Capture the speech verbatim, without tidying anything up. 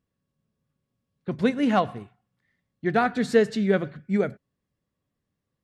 completely healthy. Your doctor says to you, you have, a, you have